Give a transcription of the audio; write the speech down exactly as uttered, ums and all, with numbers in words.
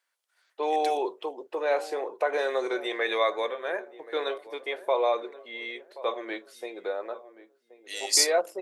Tu, tu, tu, tu ganhasse, tá ganhando uma graninha melhor agora, né? Porque eu lembro que tu tinha falado que tu tava meio que sem grana. Porque Isso. assim,